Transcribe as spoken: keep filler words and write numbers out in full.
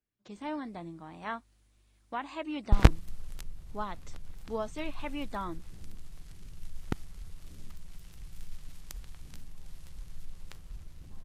이렇게 사용한다는 거예요. What have you done? What? 무엇을 have you done?